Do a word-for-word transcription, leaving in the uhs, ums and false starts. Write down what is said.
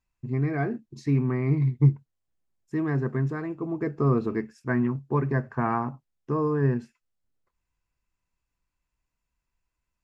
En general, sí me, sí me hace pensar en como que todo eso que extraño, porque acá todo es